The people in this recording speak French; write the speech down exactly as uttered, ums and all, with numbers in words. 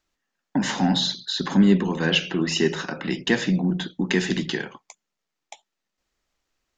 En France, ce premier breuvage peut aussi être appelé café-goutte ou café-liqueur.